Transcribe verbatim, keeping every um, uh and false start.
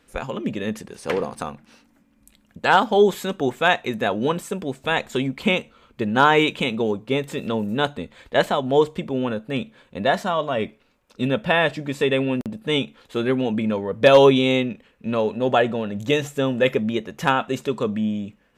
fact, hold, let me get into this. Hold on, time. That whole simple fact is that one simple fact, so you can't deny it, can't go against it, no nothing. That's how most people want to think, and that's how, like, in the past you could say they wanted to think, so there won't be no rebellion, no nobody going against them. They could be at the top, they still could be